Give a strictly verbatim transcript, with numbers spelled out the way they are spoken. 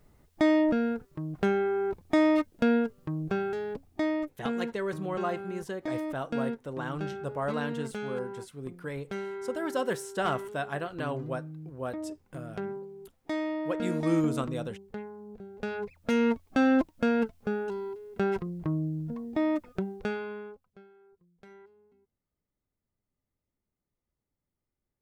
Felt like there was more live music. I felt like the lounge, the bar lounges were just really great. So there was other stuff that I don't know what what uh, what you lose on the other.